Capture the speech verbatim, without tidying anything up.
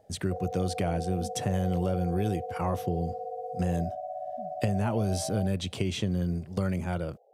this group with those guys. It was ten, eleven really powerful men. And that was an education in learning how to